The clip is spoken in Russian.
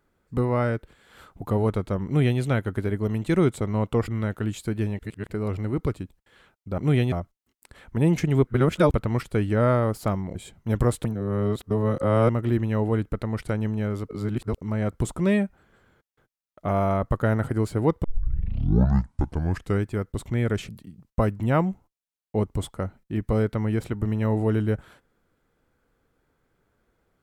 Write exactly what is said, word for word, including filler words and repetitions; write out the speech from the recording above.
бывает. У кого-то там, ну, я не знаю, как это регламентируется, но точное количество денег, как ты должны выплатить, да, ну, я не знаю. Мне ничего не выплачивал, потому что я сам... Мне просто э, э, могли меня уволить, потому что они мне залили мои отпускные, а пока я находился в отпуске, потому что эти отпускные рассчитаны по дням отпуска, и поэтому, если бы меня уволили